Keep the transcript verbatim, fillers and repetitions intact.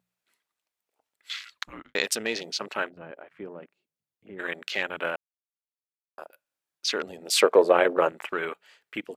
It's amazing. Sometimes I, I feel like here in Canada, uh, certainly in the circles I run through, people